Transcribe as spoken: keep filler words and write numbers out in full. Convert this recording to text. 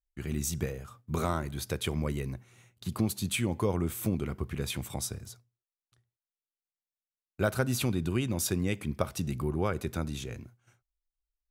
et les Ibères, bruns et de stature moyenne, qui constituent encore le fond de la population française. La tradition des druides enseignait qu'une partie des Gaulois était indigène.